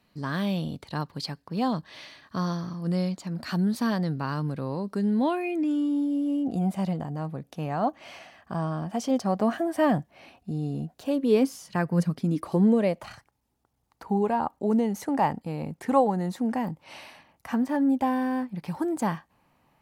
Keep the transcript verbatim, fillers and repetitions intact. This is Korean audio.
lie 들어보셨고요. 아, 오늘 참 감사하는 마음으로 good morning 인사를 나눠볼게요. 아, 사실 저도 항상 이 케이비에스라고 적힌 이 건물에 딱 돌아오는 순간, 예, 들어오는 순간 감사합니다. 이렇게 혼자